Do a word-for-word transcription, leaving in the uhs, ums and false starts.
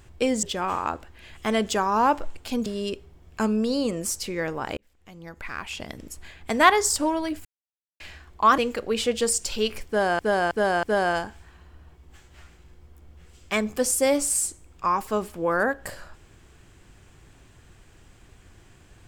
is job. And a job can be a means to your life and your passions. And that is totally fine. I think we should just take the the the, the emphasis off of work